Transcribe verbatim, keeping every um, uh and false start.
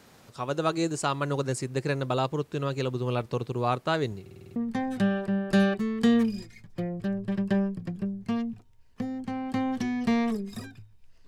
කවද වගේද සාමාන්‍යව ඔක දැන් සිද්ධ කරන්න බලාපොරොත්තු වෙනවා කියලා ඔබතුමාලාට තොරතුරු වාර්තා වෙන්නේ?